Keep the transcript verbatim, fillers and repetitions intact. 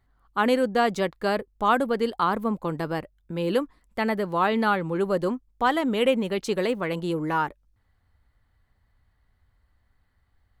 அனிருத்தா ஜட்கர் பாடுவதில் ஆர்வம் கொண்டவர், மேலும் தனது வாழ்நாள் முழுவதும் பல மேடை நிகழ்ச்சிகளை வழங்கியுள்ளார்.